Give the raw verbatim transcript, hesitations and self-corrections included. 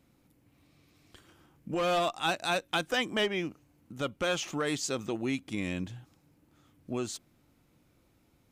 Well, I, I, I think maybe the best race of the weekend was